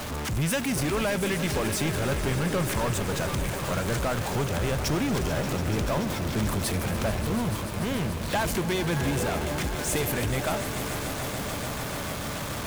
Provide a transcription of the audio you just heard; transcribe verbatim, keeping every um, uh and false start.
Visa की zero liability policy गलत payment और फ्रॉड से बचाती है, और अगर कार्ड खो जाए या चोरी हो जाए तो भी अकाउंट बिल्कुल सेफ रहता है। टैप टू पे विद वीजा, सेफ रहने का